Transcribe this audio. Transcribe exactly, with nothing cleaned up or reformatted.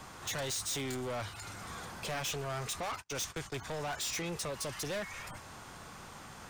tries to uh, cache in the wrong spot. Just quickly pull that string till it's up to there.